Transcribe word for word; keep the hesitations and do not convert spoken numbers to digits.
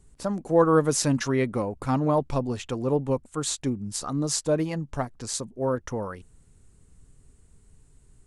Some quarter of a century ago, Conwell published a little book for students on the study and practice of oratory.